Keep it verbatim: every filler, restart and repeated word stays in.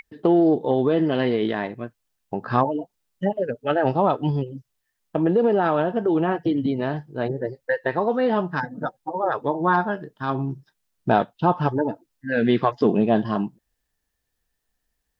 ตู้โอเว่นอะไรใหญ่ๆมาของเขาแล้วใช่แบบอะไรของเขาแบบอือหือทำเป็นเรื่องเป็นราวแล้วก็ดูน่ากินดีนะอะไรเงี้ยแต่แต่แต่เขาก็ไม่ได้ทำขายแบบเขาก็แบบว่างๆก็ทำแบบชอบทำแล้วแบบเออมีความสุขในการทำ